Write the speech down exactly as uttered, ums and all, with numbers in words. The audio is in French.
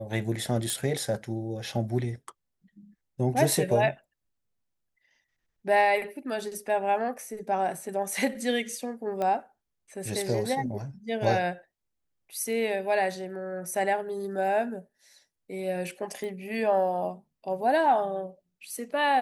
révolution industrielle, ça a tout chamboulé. Donc, je Ouais, sais c'est pas. vrai. Bah écoute, moi j'espère vraiment que c'est par... c'est dans cette direction qu'on va. Ça serait J'espère génial aussi, de ouais. se dire, Ouais, euh, tu sais, euh, voilà, j'ai mon salaire minimum et euh, je contribue en, en voilà, en, je sais pas,